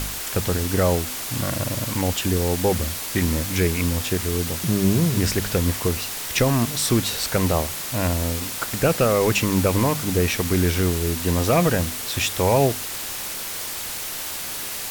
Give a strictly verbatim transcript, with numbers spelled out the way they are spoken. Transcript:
который играл э, молчаливого Боба в фильме «Джей и молчаливый Боб», mm-hmm. если кто не в курсе. В чем суть скандала? Э, когда-то очень давно, когда еще были живы динозавры, существовал